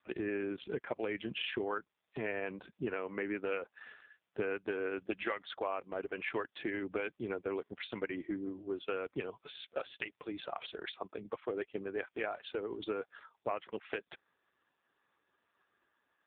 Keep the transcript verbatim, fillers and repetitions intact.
is a couple agents short, and you know maybe the the the the drug squad might have been short too, but you know they're looking for somebody who was a you know a, a state police officer or something before they came to the F B I. So it was a logical fit.